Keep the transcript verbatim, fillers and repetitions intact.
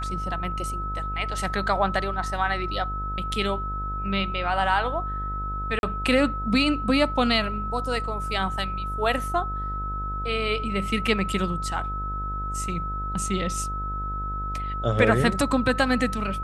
sinceramente, sin internet. O sea, creo que aguantaría una semana y diría, me quiero, me, me va a dar algo. Pero creo, voy, voy a poner un voto de confianza en mi fuerza eh, y decir que me quiero duchar. Sí, así es. Ajá, pero bien. Acepto completamente tu respuesta.